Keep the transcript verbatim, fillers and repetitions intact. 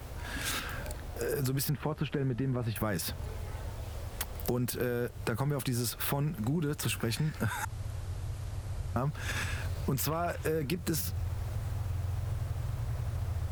äh, so ein bisschen vorzustellen mit dem, was ich weiß. Und äh, da kommen wir auf dieses von Gude zu sprechen. Ja. Und zwar äh, gibt es